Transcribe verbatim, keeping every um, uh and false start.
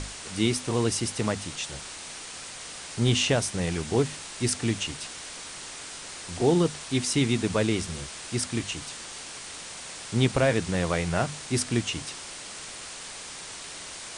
действовала систематично. Несчастная любовь – исключить. Голод и все виды болезней – исключить. Неправедная война – исключить.